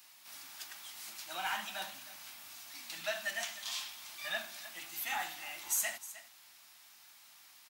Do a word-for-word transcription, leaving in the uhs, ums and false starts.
لو انا عندي مبنى المبنى ده تمام ارتفاع السقف